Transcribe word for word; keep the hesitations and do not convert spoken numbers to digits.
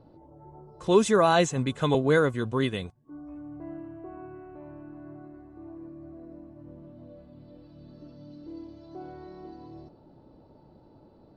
Close your eyes and become aware of your breathing.